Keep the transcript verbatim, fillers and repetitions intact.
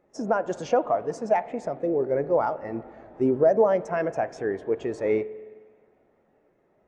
This is not just a show card. This is actually something we're going to go out and the Redline Time Attack series, which is a